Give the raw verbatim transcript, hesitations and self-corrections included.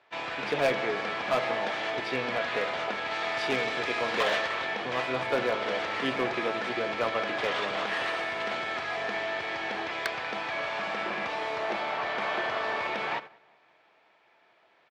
いち早くカープの一員になってチームに溶け込んでマツダスタジアムでいい投球ができるように頑張っていきたいと思います。